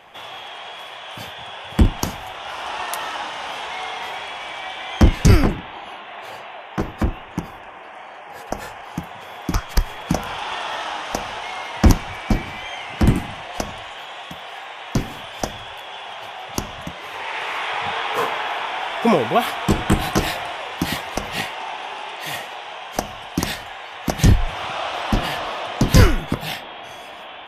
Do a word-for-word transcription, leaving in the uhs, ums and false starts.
Come on, boy.